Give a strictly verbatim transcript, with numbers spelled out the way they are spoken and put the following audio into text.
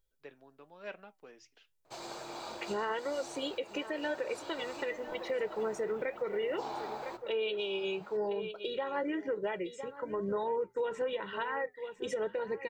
del mundo moderna, puedes ir. Claro, sí, es que eso, es lo otro. Eso también me parece muy chévere, como hacer un recorrido, eh, como ir a varios lugares, ¿sí? Como no tú vas a viajar y solo te vas a quedar